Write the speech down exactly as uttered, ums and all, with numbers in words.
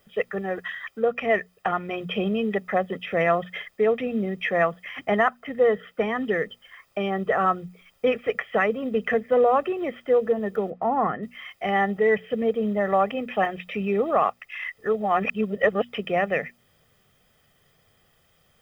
that are going to look at um, maintaining the present trails, building new trails, and up to the standard. And um, it's exciting because the logging is still going to go on, and they're submitting their logging plans to U R O C. They want you with us together.